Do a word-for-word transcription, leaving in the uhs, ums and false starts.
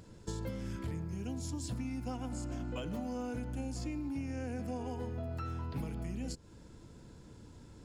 Rindieron sus vidas, baluarte sin miedo, mártires.